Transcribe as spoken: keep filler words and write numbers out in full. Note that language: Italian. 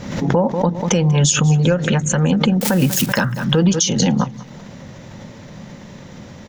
Ottenne il suo miglior piazzamento in qualifica, dodicesimo.